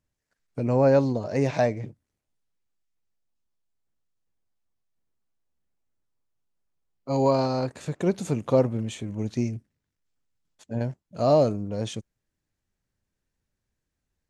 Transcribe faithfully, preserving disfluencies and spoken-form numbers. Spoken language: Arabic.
فاللي هو يلا اي حاجة. هو فكرته في الكارب مش في البروتين. فاهم اه الشوك.